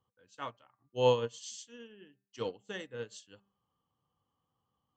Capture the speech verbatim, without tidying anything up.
的校长。我是九岁的时候